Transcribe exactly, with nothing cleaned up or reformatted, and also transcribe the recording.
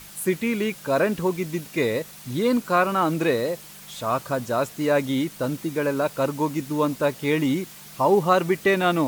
ಸಿಟಿಲಿ ಕರೆಂಟ್ ಹೋಗಿದ್ದಿದ್ಕೆ ಏನ್ ಕಾರಣ ಅಂದ್ರೆ ಶಾಖ ಜಾಸ್ತಿಯಾಗಿ ತಂತಿಗಳೆಲ್ಲ ಕರ್ಗೋಗಿದ್ವು ಅಂತ ಕೇಳಿ ಹೌಹಾರ್ಬಿಟ್ಟೆ ನಾನು.